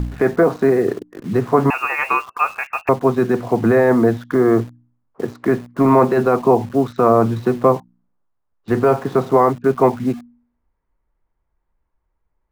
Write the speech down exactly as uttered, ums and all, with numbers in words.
fait peur, c'est des fois, je me va poser des problèmes. Est-ce que, est-ce que tout le monde est d'accord pour ça? Je sais pas. J'ai peur que ce soit un peu compliqué.